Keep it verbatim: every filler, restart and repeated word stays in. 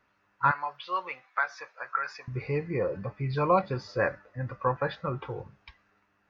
"I'm observing passive-aggressive behavior," the physiologist said, in the professional tone.